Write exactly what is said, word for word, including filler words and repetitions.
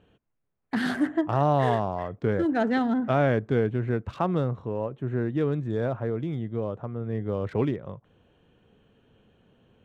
啊，对，这么搞笑吗？哎，对，就是他们和就是叶文洁还有另一个他们那个首领，